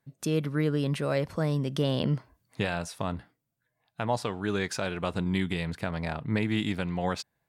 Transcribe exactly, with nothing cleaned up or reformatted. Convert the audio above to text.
did really enjoy playing the game. Yeah, it's fun. I'm also really excited about the new games coming out, maybe even more.